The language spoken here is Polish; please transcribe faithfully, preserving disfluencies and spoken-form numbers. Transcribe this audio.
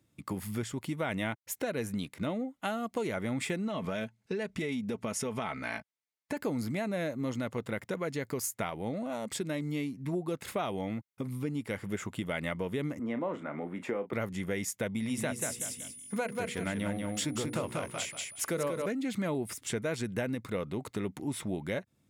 wyszukiwania. Stare znikną, a pojawią się nowe, lepiej dopasowane. Taką zmianę można potraktować jako stałą, a przynajmniej długotrwałą. W wynikach wyszukiwania bowiem nie można mówić o prawdziwej stabilizacji. Warto, Warto się na nią, nią przygotować. przygotować. Skoro, Skoro będziesz miał w sprzedaży dany produkt lub usługę,